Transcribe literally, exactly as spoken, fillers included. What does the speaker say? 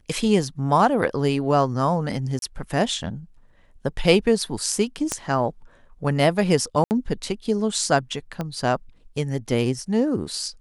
If he is moderately well known in his profession, the papers will seek his help whenever his own particular subject comes up in the day's news.